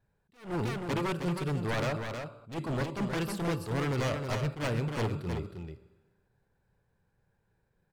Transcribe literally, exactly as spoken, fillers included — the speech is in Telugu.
పరివర్తించడం ద్వారా మీకు మొత్తం పరిశ్రమ ధోరణుల అభిప్రాయం కలుగుతుంది.